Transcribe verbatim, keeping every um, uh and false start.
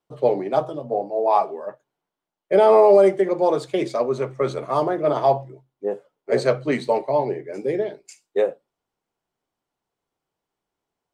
told me nothing about no artwork. And I don't know anything about his case. I was in prison. How am I going to help you? Yeah. I said, please don't call me again. They didn't. Yeah.